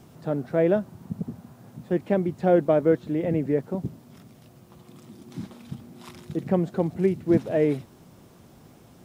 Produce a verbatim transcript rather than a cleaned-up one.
ton trailer, so it can be towed by virtually any vehicle. It comes complete with a